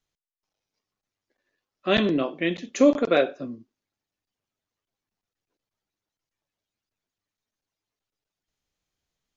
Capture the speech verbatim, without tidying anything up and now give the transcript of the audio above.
I'm not going to talk about them.